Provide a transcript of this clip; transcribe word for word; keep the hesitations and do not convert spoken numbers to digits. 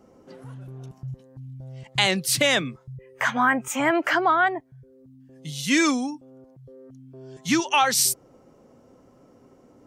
And Tim. Come on, Tim, come on. You, you are...